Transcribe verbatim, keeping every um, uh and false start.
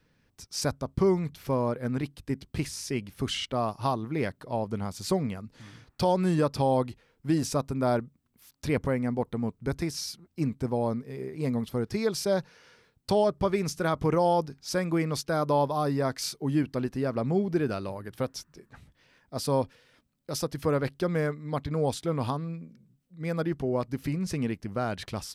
sätta punkt för en riktigt pissig första halvlek av den här säsongen. Mm. Ta nya tag, visa att den där tre poängen borta mot Betis inte var en engångsföreteelse. Ta ett par vinster här på rad, sen gå in och städa av Ajax och gjuta lite jävla mod i det där laget. För att, alltså, jag satt i förra veckan med Martin Åslund och han menade ju på att det finns ingen riktig världsklass